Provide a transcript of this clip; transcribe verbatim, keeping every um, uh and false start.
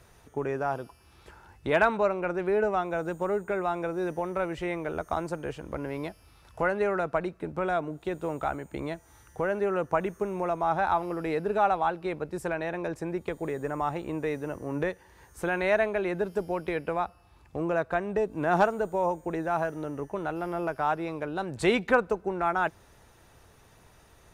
கூடியதாக இருக்கும். இடம் போகிறங்கிறது, வீடு வாங்கிறது, பொருட்கள் வாங்கிறது, இது போன்ற விஷயங்களில் கான்சன்ட்ரேஷன் பண்ணுவீங்க. குழந்தையோட படிப்பில் முக்கியத்துவம் காமிப்பீங்க. குழந்தையோட படிப்பின் மூலமாக அவங்களுடைய எதிர்கால வாழ்க்கையை பற்றி சில நேரங்கள் சிந்திக்கக்கூடிய தினமாக இன்றைய தினம் உண்டு. சில நேரங்கள் எதிர்த்து போட்டியிட்டுவா உங்களை கண்டு நகர்ந்து போகக்கூடியதாக இருந்துருக்கும். நல்ல நல்ல காரியங்கள்லாம் ஜெயிக்கிறதுக்குண்டான